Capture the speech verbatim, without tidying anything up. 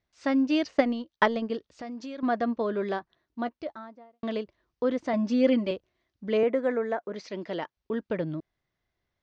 സഞ്ചീർ സനി അല്ലെങ്കിൽ സഞ്ചീർ മതം പോലുള്ള മറ്റ് ആചാരങ്ങളിൽ ഒരു സഞ്ചീറിൻ്റെ ബ്ലേഡുകളുള്ള ഒരു ശൃംഖല ഉൾപ്പെടുന്നു.